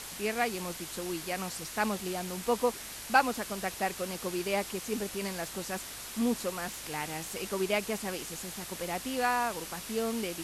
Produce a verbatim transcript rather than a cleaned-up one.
tierra y hemos dicho, uy, ya nos estamos liando un poco, vamos a contactar con Ecovidea, que siempre tienen las cosas mucho más claras. Ecovidea, ya sabéis, es esa cooperativa, agrupación de